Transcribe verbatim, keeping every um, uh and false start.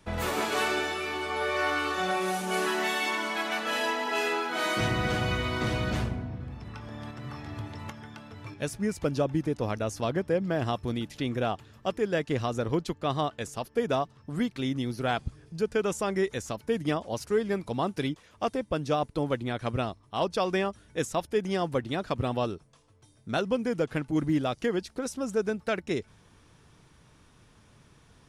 S B S Punjabi ਤੇ ਤੁਹਾਡਾ ਸਵਾਗਤ ਹੈ। ਮੈਂ ਹਾਂ ਪੁਨੀਤ ਢਿੰਗਰਾ ਅਤੇ ਲੈ ਕੇ ਹਾਜ਼ਰ ਹੋ ਚੁੱਕਾ ਹਾਂ ਇਸ ਹਫ਼ਤੇ ਦਾ ਵੀਕਲੀ ਨਿਊਜ਼ ਰੈਪ, ਜਿੱਥੇ ਦੱਸਾਂਗੇ ਇਸ ਹਫ਼ਤੇ ਦੀਆਂ ਆਸਟ੍ਰੇਲੀਅਨ ਕੌਮਾਂਤਰੀ ਅਤੇ ਪੰਜਾਬ ਤੋਂ ਵੱਡੀਆਂ ਖਬਰਾਂ। ਆਓ ਚੱਲਦੇ ਹਾਂ ਇਸ ਹਫ਼ਤੇ ਦੀਆਂ ਵੱਡੀਆਂ ਖਬਰਾਂ ਵੱਲ। ਮੈਲਬਨ ਦੇ ਦੱਖਣ ਪੂਰਬੀ ਇਲਾਕੇ ਵਿੱਚ ਕ੍ਰਿਸਮਸ ਦੇ ਦਿਨ ਤੜਕੇ